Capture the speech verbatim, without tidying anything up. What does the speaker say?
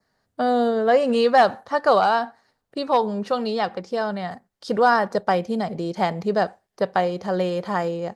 เออแล้วอย่างนี้แบบถ้าเกิดว่าพี่พงษ์ช่วงนี้อยากไปเที่ยวเนี่ยคิดว่าจะไปที่ไหนดีแทนที่แบบจะไปทะเลไทยอ่ะ